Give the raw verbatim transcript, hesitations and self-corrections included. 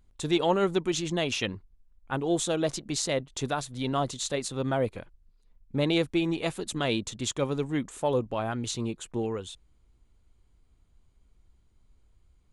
to the honour of the British nation, and also let it be said to that of the United States of America, many have been the efforts made to discover the route followed by our missing explorers.